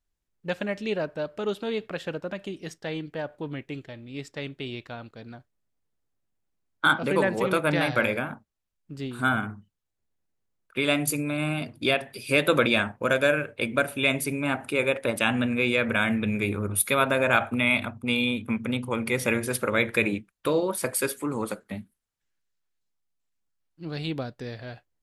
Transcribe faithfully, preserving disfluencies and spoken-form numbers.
Definitely रहता है, पर उसमें भी एक प्रेशर रहता है ना कि इस टाइम पे आपको मीटिंग करनी है, इस टाइम पे ये काम करना। हाँ और देखो, वो फ्रीलांसिंग में तो क्या करना ही है? पड़ेगा। जी। हाँ, फ्रीलांसिंग में यार है तो बढ़िया। और अगर एक बार फ्रीलांसिंग में आपकी अगर पहचान बन गई या ब्रांड बन गई, और उसके बाद अगर आपने अपनी कंपनी खोल के सर्विसेज प्रोवाइड करी, तो सक्सेसफुल हो सकते हैं। वही बातें है।